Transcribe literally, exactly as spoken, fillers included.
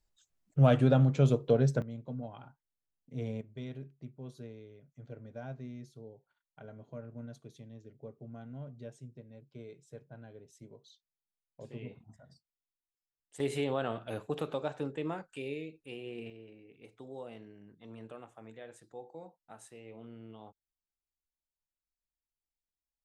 o ayuda a muchos doctores también como a eh, ver tipos de enfermedades o a lo mejor algunas cuestiones del cuerpo humano ya sin tener que ser tan agresivos. ¿O tú qué Sí. piensas? Sí, sí, bueno, eh, justo tocaste un tema que eh, estuvo en, en mi entorno familiar hace poco, hace unos